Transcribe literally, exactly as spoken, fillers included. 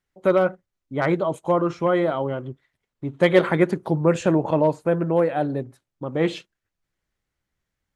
ابتدى يعيد افكاره شويه، او يعني يتجه لحاجات الكوميرشال وخلاص، فاهم؟ ان هو يقلد، ما بقاش